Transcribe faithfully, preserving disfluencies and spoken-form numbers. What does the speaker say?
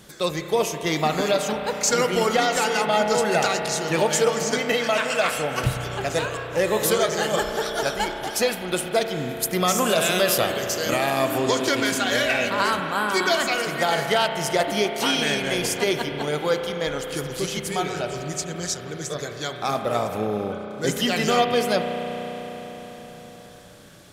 Το δικό σου και η μανούλα σου. Ξέρω πολύ καλά που είναι το σπιτάκι σου. Και εγώ ξέρω που είναι η μανούλα σου όμως. Εγώ ξέρω ακριβώς. Γιατί ξέρεις που είναι το σπιτάκι μου. Στη μανούλα σου μέσα. Μπράβο. Όχι και μέσα, έλα. Τι μέσα, ρε. Στην καρδιά της, γιατί εκεί είναι η στέγη μου. Εγώ εκεί μένω. Στην ψυχή της μανούλας. Ο Δημήτρης είναι μέσα, μου λέμε στην καρδιά μου. Α, μπράβο. Εκεί την ώρα πες να.